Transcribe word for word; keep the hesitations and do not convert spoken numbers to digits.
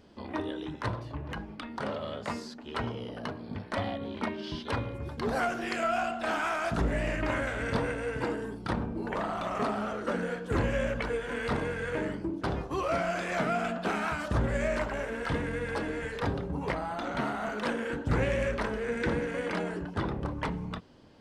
Delete. The skin that is shed. And the other dreaming while they're dreaming. Well, the other dreaming while they're dreaming.